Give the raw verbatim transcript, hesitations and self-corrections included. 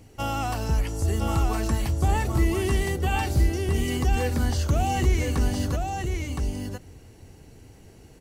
Sem mágoas nem partidas, eterna escolha.